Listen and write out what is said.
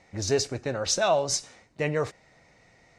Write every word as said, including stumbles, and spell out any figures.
exists within ourselves, then you're